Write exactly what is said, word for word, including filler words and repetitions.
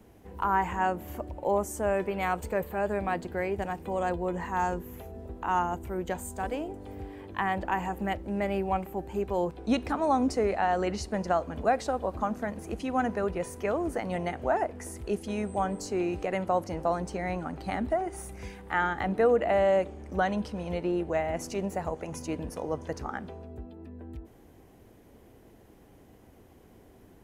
I have also been able to go further in my degree than I thought I would have uh, through just studying, and I have met many wonderful people. You'd come along to a leadership and development workshop or conference if you want to build your skills and your networks, if you want to get involved in volunteering on campus uh, and build a learning community where students are helping students all of the time.